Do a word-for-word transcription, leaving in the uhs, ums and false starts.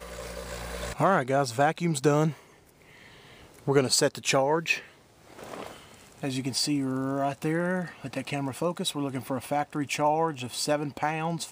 Alright guys, vacuum's done. We're going to set the charge. As you can see right there, let that camera focus, we're looking for a factory charge of seven pounds,